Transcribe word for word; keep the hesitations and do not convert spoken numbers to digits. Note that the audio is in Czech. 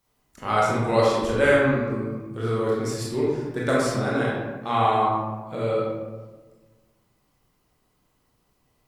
A já jsem volal ještě předem, rezervovali jsme si stůl, teď tam jsme, ne? A